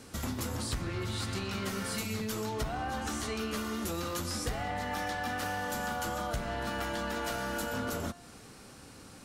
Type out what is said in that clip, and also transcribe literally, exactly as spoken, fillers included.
Squished into a single cell.